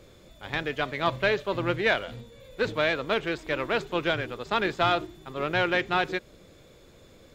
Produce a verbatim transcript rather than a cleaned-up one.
A handy jumping off place for the Riviera. This way, the motorists get a restful journey to the sunny south, and there are no late nights in...